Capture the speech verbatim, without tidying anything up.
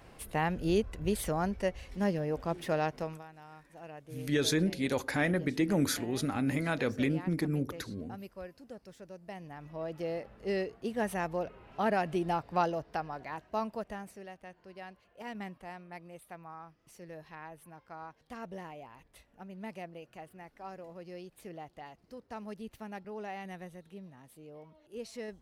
Wir sind jedoch keine bedingungslosen Anhänger der blinden Genugtuung. Aradinak vallotta magát. Pankotán született ugyan, elmentem, megnéztem a szülőháznak a tábláját, amin megemlékeznek arról, hogy ő itt született. Tudtam, hogy itt van a róla elnevezett gimnázium. És